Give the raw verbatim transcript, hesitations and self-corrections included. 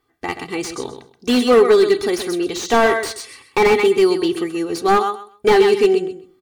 back in high school. These were a really good place for me to start, and I think they will be for you as well. Now, you can